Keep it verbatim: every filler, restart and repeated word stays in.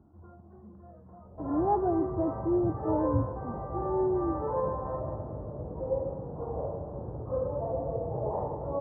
Небо и такие полосы.